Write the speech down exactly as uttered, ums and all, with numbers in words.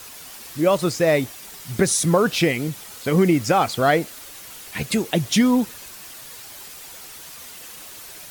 We also say besmirching. So who needs us, right? I do. I do.